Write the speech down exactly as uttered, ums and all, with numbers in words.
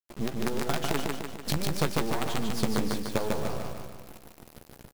Actually, to me, it's like you're watching somebody's fellow out.